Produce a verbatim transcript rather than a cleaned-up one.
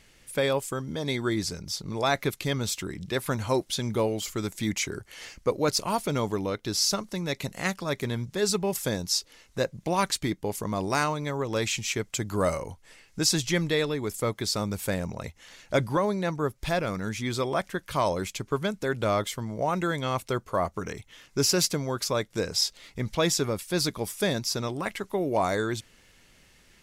fail for many reasons: lack of chemistry, different hopes and goals for the future. But what's often overlooked is something that can act like an invisible fence that blocks people from allowing a relationship to grow. This is Jim Daly with Focus on the Family. A growing number of pet owners use electric collars to prevent their dogs from wandering off their property. The system works like this. In place of a physical fence, an electrical wire is